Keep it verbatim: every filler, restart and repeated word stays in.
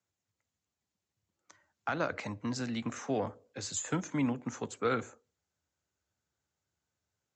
Alle Erkenntnisse liegen vor, es ist fünf Minuten vor zwölf.